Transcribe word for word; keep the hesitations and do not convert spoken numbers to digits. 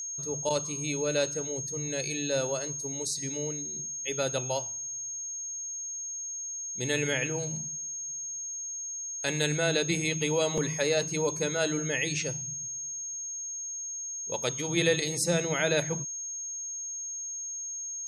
تقاته ولا تموتن إلا وأنتم مسلمون. عباد الله، من المعلوم أن المال به قوام الحياة وكمال المعيشة، وقد جبل الإنسان على حب